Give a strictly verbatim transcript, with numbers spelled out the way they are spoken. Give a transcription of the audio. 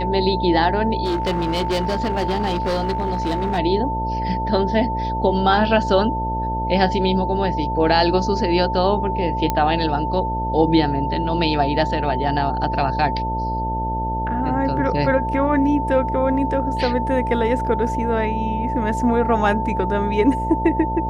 me liquidaron y terminé yendo a Azerbaiyán. Ahí fue donde conocí a mi marido. Entonces, con más razón, es así mismo como decís, por algo sucedió todo, porque si estaba en el banco, obviamente no me iba a ir a Azerbaiyán a, a trabajar. Ay, pero, Entonces, pero qué bonito, qué bonito justamente de que la hayas conocido ahí. Se me hace muy romántico también.